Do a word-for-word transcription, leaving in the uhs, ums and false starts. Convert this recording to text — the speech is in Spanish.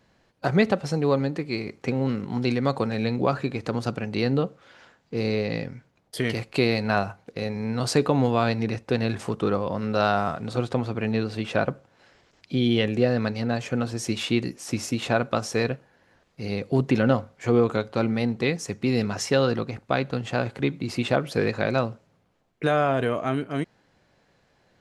A mí me está pasando igualmente que tengo un, un dilema con el lenguaje que estamos aprendiendo, eh, que Sí, es que nada, eh, no sé cómo va a venir esto en el futuro. Onda, nosotros estamos aprendiendo C Sharp y el día de mañana yo no sé si, Shir- si C Sharp va a ser eh, útil o no. Yo veo que actualmente se pide demasiado de lo que es Python, JavaScript y C Sharp se deja de lado. claro, a mí, a mí